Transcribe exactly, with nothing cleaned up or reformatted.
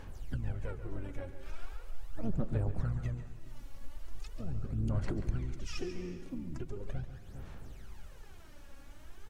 And there we go, we're ready to go. Open up the old cram again. Oh, we've got a nice little place to see from the book.